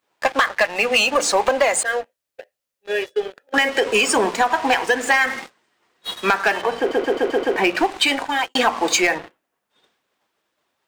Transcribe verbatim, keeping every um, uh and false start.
Các bạn cần lưu ý một số vấn đề sau. Người dùng không nên tự ý dùng theo các mẹo dân gian, mà cần có sự, sự, sự, sự, sự thầy thuốc chuyên khoa y học cổ truyền.